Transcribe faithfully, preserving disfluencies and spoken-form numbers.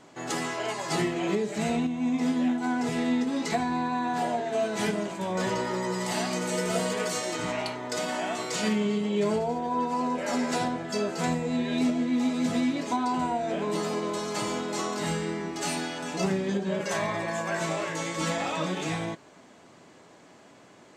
Everything I little kind for she opened up the baby Bible with a